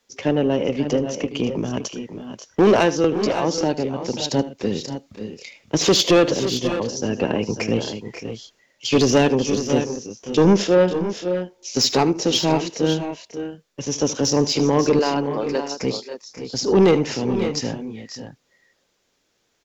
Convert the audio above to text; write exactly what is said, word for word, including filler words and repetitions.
keinerlei Evidenz gegeben hat. Nun also die Aussage mit dem Stadtbild. Was verstört an dieser Aussage eigentlich? Ich würde sagen, das ist das Dumpfe, das Stammtischhafte, es ist das Ressentiment geladene und letztlich das Uninformierte.